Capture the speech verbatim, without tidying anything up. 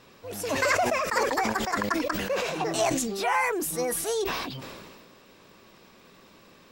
It's germs, Sissy.